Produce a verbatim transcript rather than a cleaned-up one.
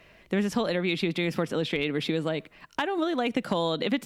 there was this whole interview she was doing with Sports Illustrated where she was like, I don't really like the cold. If it's